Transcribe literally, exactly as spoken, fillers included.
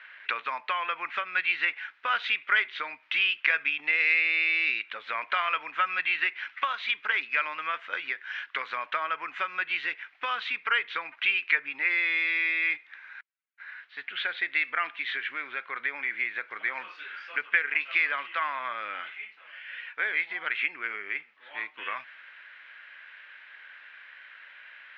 De temps en temps, la bonne femme me disait, pas si près de son petit cabinet. De temps en temps, la bonne femme me disait, pas si près, galant de ma feuille. De temps en temps, la bonne femme me disait, pas si près de son petit cabinet. C'est tout ça, c'est des branles qui se jouaient aux accordéons, les vieilles accordéons. Le père Riquet dans le temps. Euh... Oui, oui, c'est Marichine, oui, oui, oui, c'est courant.